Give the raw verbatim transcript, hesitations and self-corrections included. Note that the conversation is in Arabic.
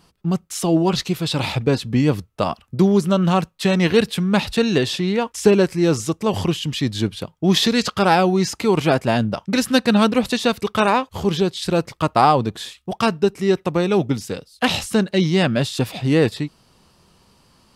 ما تصورش كيفاش رحبات بيا في الدار. دوزنا النهار الثاني غير تما حتى العشيه، سالات ليا الزطله وخرجت مشيت جبتها وشريت قرعه ويسكي ورجعت لعندها. جلسنا كنهضروا حتى شافت القرعه، خرجت شرات القطعه وداكشي وقادت ليا الطبيله وجلسات. احسن ايام عشتها في حياتي.